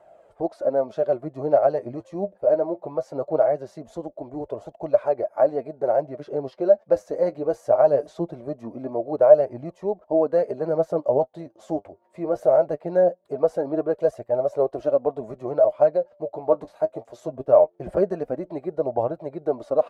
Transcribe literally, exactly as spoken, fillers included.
فوكس انا مشغل فيديو هنا على اليوتيوب، فانا ممكن مثلا اكون عايز اسيب صوت الكمبيوتر وصوت كل حاجه عاليه جدا عندي مفيش اي مشكله، بس اجي بس على صوت الفيديو اللي موجود على اليوتيوب هو ده اللي انا مثلا اوطي صوته. في مثلا عندك هنا مثلا الميديا بلاي كلاسيك، انا مثلا لو انت مشغل برده فيديو هنا او حاجه ممكن برده تتحكم في الصوت بتاعه. الفايده اللي فادتني جدا وبهرتني جدا بصراحه